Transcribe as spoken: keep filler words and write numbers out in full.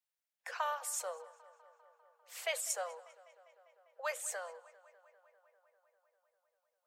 castle, thistle, whistle.